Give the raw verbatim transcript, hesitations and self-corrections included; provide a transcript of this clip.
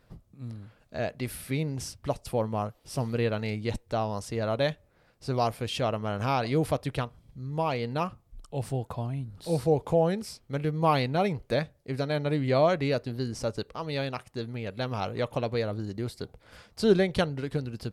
Mm. Eh, det finns plattformar som redan är jätteavancerade. Så varför köra med den här? Jo, för att du kan mina och få coins. Och få coins, men du minar inte. Utan det enda du gör det är att du visar typ, ja ah, men jag är en aktiv medlem här. Jag kollar på era videos typ. Tydligen kan du, kunde du typ